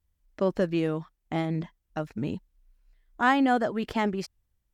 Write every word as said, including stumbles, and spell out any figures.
both of you and of me. I know that we can be